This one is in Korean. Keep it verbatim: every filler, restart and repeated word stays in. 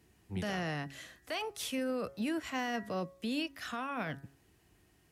네, thank you. You have a big heart.